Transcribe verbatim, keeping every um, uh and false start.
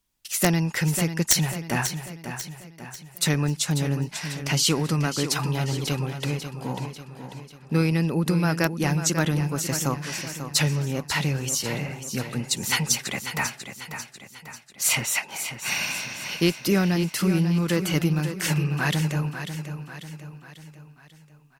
식사는 금세 끝이 났다. 젊은 처녀는 다시 오두막을 정리하는 일에 몰두했고 노인은 오두막 앞 양지바른 곳에서 젊은이의 팔에 의지해 몇 분쯤 산책을 했다. 세상에, 이 뛰어난 두 인물의 대비만큼 아름다움